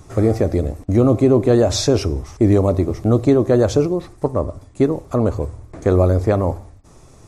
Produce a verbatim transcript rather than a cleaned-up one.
experiencia tienen. Yo no quiero que haya sesgos idiomáticos, no quiero que haya sesgos por nada, quiero al mejor, que el valenciano